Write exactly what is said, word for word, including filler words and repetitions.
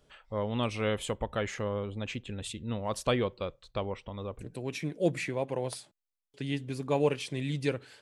У нас же все пока еще значительно, ну, отстает от того, что на Западе. Это очень общий вопрос. Есть безоговорочный лидер